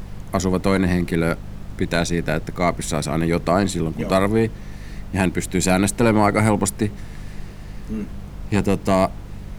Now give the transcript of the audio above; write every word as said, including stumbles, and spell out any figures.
asuva toinen henkilö pitää siitä, että kaapissa olisi aina jotain silloin, kun Joo. tarvii. Ja hän pystyy säännöstelemään aika helposti. Mm. Ja tota,